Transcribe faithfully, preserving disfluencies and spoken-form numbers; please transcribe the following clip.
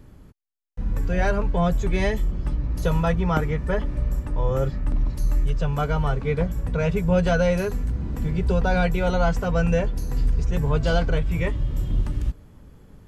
तो यार हम पहुंच चुके हैं चंबा की मार्केट पे, और ये चंबा का मार्केट है। ट्रैफिक बहुत ज़्यादा है इधर, क्योंकि तोता घाटी वाला रास्ता बंद है, इसलिए बहुत ज़्यादा ट्रैफिक है।